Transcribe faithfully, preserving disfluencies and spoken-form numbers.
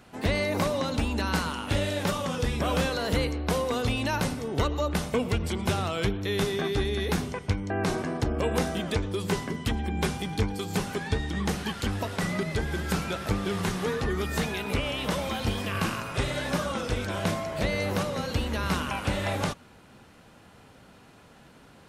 Hey ho Alina, hey ho Alina, oh well uh, hey ho Alina, whoop whoop, oh it's a night, hey. Oh when you dip the zip, keep it, you dip the zip, you keep up the dip tonight, everywhere singing hey ho Alina, hey ho Alina, hey ho Alina, hey ho.